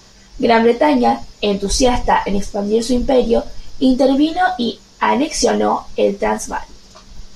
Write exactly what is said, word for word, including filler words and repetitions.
Gran Bretaña, entusiasta en expandir su imperio, intervino y anexionó el Transvaal.